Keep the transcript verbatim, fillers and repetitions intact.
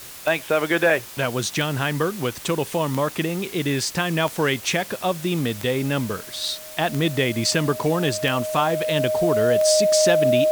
Thanks. Have a good day. That was John Heinberg with Total Farm Marketing. It is time now for a check of the midday numbers. At midday, December corn is down five and a quarter at six seventy.